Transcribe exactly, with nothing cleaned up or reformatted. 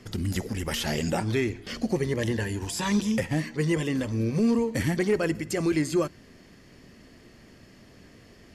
tuminje kule bashaenda. Ndiyo. Kuko benye balinda Irusangi, uh-huh. benye balinda Muumuro, uh-huh. benye balipitia mwile ziwa